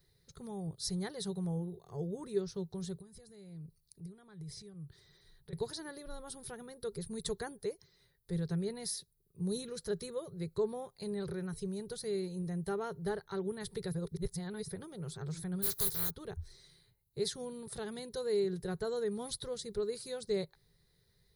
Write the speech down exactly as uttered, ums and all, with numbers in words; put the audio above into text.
como señales o como augurios o consecuencias de, de una maldición. Recoges en el libro además un fragmento que es muy chocante, pero también es muy ilustrativo de cómo en el Renacimiento se intentaba dar alguna explicación a los fenómenos, a los fenómenos contra natura. Es un fragmento del Tratado de Monstruos y Prodigios de